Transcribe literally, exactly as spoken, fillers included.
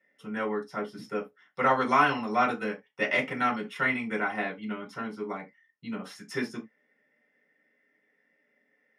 So network types of stuff. But I rely on a lot of the the economic training that I have, you know, in terms of like, you know, statistical